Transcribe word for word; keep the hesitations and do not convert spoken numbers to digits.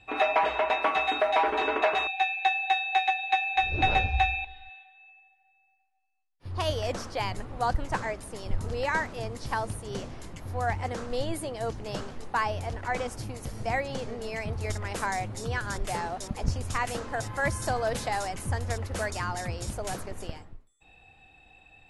Hey, it's Jen. Welcome to Art Scene. We are in Chelsea for an amazing opening by an artist who's very near and dear to my heart, Mia Andoh, and she's having her first solo show at Sundrum Tagore Gallery, so let's go see it.